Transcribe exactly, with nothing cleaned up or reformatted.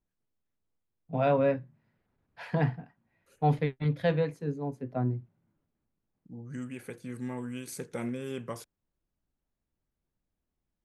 Ouais, ouais. On fait une très belle saison cette année. Oui, oui, effectivement, oui, cette année, Barcelone